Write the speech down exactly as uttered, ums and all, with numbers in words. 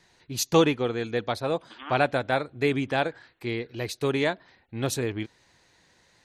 históricos del, del pasado uh-huh. para tratar de evitar que la historia no se desvirtúe.